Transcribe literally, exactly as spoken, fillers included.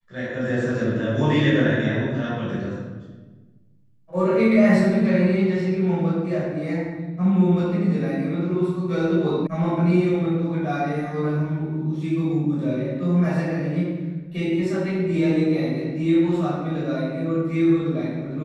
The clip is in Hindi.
क्रैकर जैसा चलता है वो नहीं लेकर आएंगे यार, वो खराब कर देता है सब कुछ। और एक ऐसा भी करेंगे, जैसे कि मोमबत्ती आती है, हम मोमबत्ती नहीं जलाएंगे, मतलब उसको गलत बोलते हैं, हम अपनी उम्र को घटा रहे हैं और हम उसी को भूख बुझा रहे हैं। तो हम ऐसा करेंगे, केक के साथ एक दिया लेके आएंगे, दिए को साथ में लगाएंगे और दिए को जलाएंगे, मतलब